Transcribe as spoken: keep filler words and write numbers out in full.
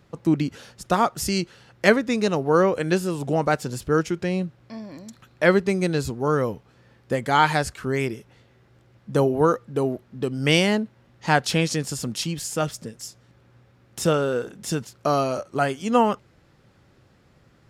through the stop. See, everything in the world, and this is going back to the spiritual theme. Mm-hmm. Everything in this world that God has created, the work, the the man had changed into some cheap substance to to uh like you know.